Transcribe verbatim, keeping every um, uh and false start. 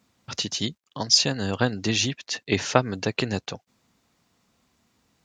Néfertiti, ancienne reine d'Égypte et femme d'Akhénaton.